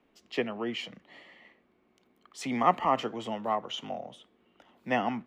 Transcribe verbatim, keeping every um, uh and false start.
generation. See, my project was on Robert Smalls. Now, I'm